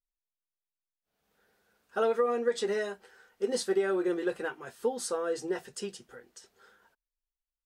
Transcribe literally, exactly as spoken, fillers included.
Hello everyone, Richard here. In this video we're going to be looking at my full-size Nefertiti print.